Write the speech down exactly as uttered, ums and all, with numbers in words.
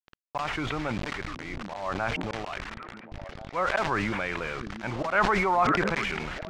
fascism and bigotry from our national life. Wherever you may live, and whatever your occupation,